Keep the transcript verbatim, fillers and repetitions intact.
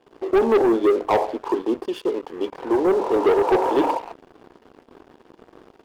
beunruhigen auch die politischen Entwicklungen in der Republik